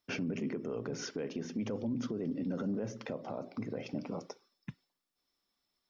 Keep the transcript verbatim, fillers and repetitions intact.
Mittelgebirges, welches wiederum zu den Inneren Westkarpaten gerechnet wird.